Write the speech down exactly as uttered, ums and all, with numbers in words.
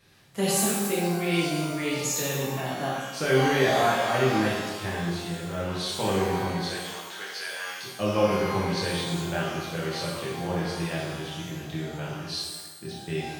There's something really, really sterling about that. So really, I, I didn't make it to Cannes this year, but I was following the conversation on Twitter, and a lot of the conversations about this very subject. What is the Avengers going to do about this, this big